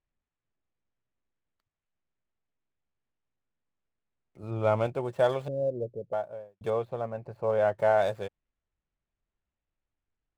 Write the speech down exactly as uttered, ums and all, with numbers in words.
Lamento escucharlo, señor. Lo que pa- eh, yo solamente soy acá, ese